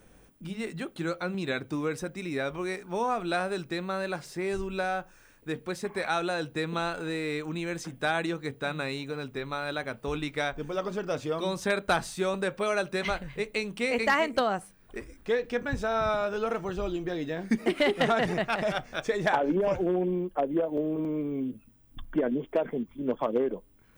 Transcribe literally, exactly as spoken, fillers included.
Guille, yo quiero admirar tu versatilidad, porque vos hablas del tema de la cédula, después se te habla del tema de universitarios que están ahí con el tema de la católica. Después la concertación. Concertación, después ahora el tema... ¿En, en qué? Estás en, en todas. ¿Qué, ¿Qué pensás de los refuerzos de Olimpia, Guille? Sí, había un había un pianista argentino, Fabero,